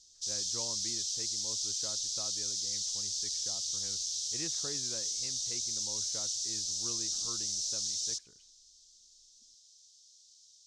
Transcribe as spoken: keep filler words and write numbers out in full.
that Joel Embiid is taking most of the shots. You saw the other game, twenty-six shots for him. It is crazy that him taking the most shots is really hurting the seventy-sixers.